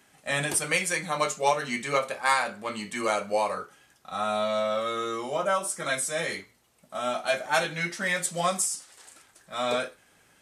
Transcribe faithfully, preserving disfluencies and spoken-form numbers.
And it's amazing how much water you do have to add when you do add water. Uh, what else can I say? Uh, I've added nutrients once. Uh,